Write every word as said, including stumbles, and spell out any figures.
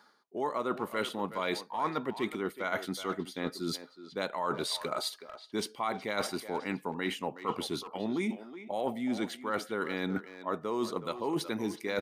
or other professional advice on the particular facts and circumstances that are discussed. This podcast is for informational purposes only. All views expressed therein are those of the host and his guests